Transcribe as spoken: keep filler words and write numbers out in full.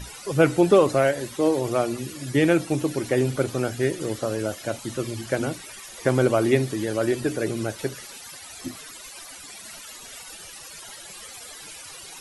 O sea, el punto, o sea, esto, o sea, viene el punto porque hay un personaje, o sea, de las cartitas mexicanas, que se llama el Valiente, y el Valiente trae un machete.